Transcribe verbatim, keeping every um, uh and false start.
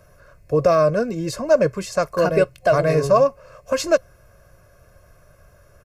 보다는 이 성남에프씨 사건에 관해서 훨씬 더